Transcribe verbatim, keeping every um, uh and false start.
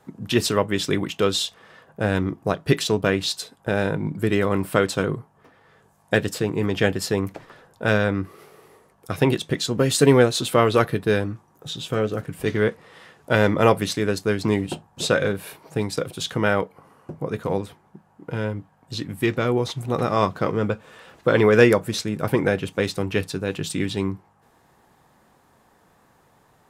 Jitter, obviously, which does um, like pixel-based um, video and photo editing, image editing. Um, I think it's pixel-based anyway. That's as far as I could. Um, that's as far as I could figure it. Um, and obviously, there's those new set of things that have just come out. What are they called? Um, is it Vibo or something like that? Oh, I can't remember. But anyway, they obviously, I think they're just based on Jitter. They're just using